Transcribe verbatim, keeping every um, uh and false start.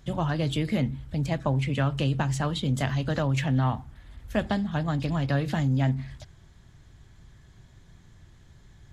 中國海嘅主權，並且部署咗幾百艘船隻喺嗰度巡邏。菲律賓海岸警衛隊發言人